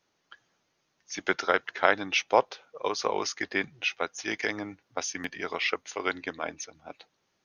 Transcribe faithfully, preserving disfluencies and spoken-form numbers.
Sie betreibt keinen Sport, außer ausgedehnten Spaziergängen, was sie mit ihrer Schöpferin gemeinsam hat.